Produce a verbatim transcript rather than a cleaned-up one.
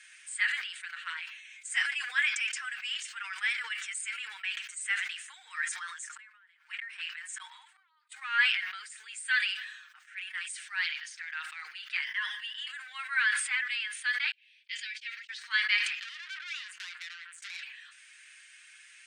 seventy for the high. seventy-one at Daytona Beach, but Orlando and Kissimmee will make it to seventy-four, as well as Claremont and Winter Haven. So overall dry and mostly sunny. A pretty nice Friday to start off our weekend. Now it will be even warmer on Saturday and Sunday as our temperatures climb back to eighty degrees by Veterans Day.